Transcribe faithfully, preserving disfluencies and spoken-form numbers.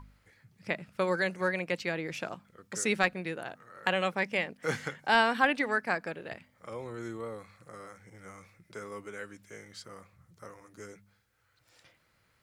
Okay, but we're gonna we're gonna get you out of your shell. Okay. We'll see if I can do that. Right. I don't know if I can. uh, how did your workout go today? I went really well. Uh, you know, did a little bit of everything, so I thought it went good.